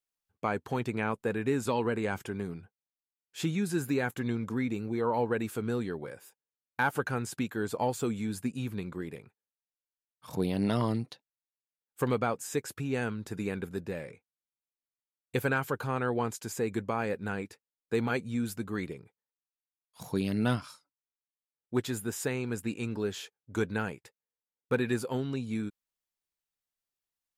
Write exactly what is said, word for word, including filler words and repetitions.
by pointing out that it is already afternoon. She uses the afternoon greeting we are already familiar with. Afrikaans speakers also use the evening greeting. Goeienaand. From about six p m to the end of the day. If an Afrikaner wants to say goodbye at night, they might use the greeting Goeienacht, which is the same as the English good night, but it is only used